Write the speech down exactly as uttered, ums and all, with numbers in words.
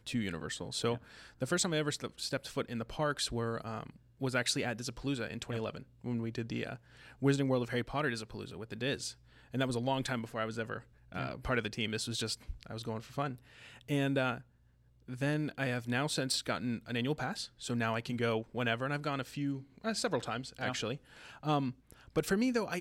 to Universal. So yeah. the first time I ever st- stepped foot in the parks were um, was actually at Disneypalooza in twenty eleven yeah. when we did the uh, Wizarding World of Harry Potter Disneypalooza with the Diz. And that was a long time before I was ever uh, yeah. part of the team. This was just, I was going for fun. And uh, then I have now since gotten an annual pass. So now I can go whenever. And I've gone a few, uh, several times actually. Yeah. Um, but for me though, I,